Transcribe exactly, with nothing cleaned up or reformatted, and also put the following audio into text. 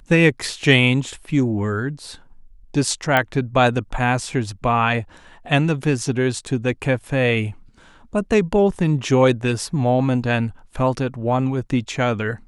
They exchanged few words, distracted by the passers-by and the visitors to the cafe, but they both enjoyed this moment and felt at one with each other.